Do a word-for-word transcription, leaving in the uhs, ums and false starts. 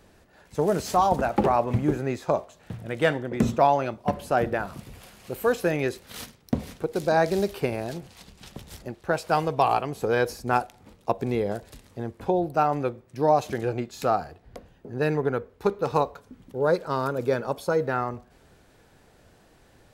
So we're going to solve that problem using these hooks. And again, we're going to be installing them upside down. The first thing is put the bag in the can and press down the bottom so that's not up in the air, and then pull down the drawstrings on each side. And then we're going to put the hook right on, again, upside down,